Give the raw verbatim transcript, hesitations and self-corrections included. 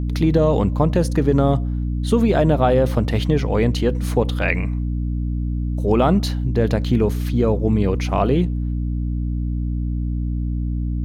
Mitglieder und Contestgewinner sowie eine Reihe von technisch orientierten Vorträgen. Roland, Delta Kilo vier Romeo Charlie,